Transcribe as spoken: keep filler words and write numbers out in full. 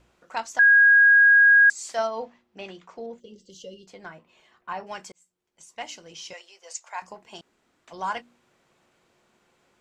Craft stuff. So many cool things to show you tonight. I want to especially show you this crackle paint. A lot of